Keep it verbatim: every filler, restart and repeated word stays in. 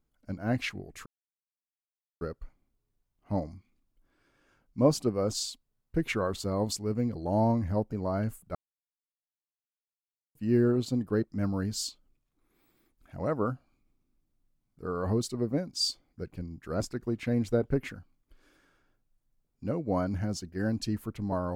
an actual trip home. Most of us picture ourselves living a long, healthy life, years and great memories. However, there are a host of events that can drastically change that picture. No one has a guarantee for tomorrow